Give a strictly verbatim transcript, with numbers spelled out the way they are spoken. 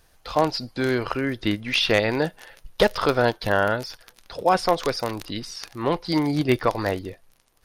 trente-deux rue des Duchesnes, quatre-vingt-quinze, trois cent soixante-dix, Montigny-lès-Cormeilles